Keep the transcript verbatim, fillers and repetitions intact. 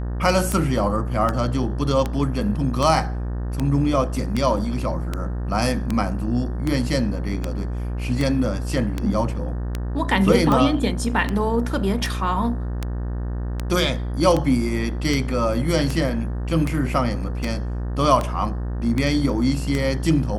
拍了四十小时片儿，他就不得不忍痛割爱，从中要减掉一个小时，来满足院线的这个对时间的限制的要求。我感觉导演剪辑版都特别长，对，要比这个院线正式上映的片都要长，里边有一些镜头